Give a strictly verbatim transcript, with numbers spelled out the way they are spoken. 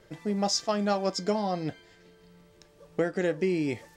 We must find out what's gone. Where could it be?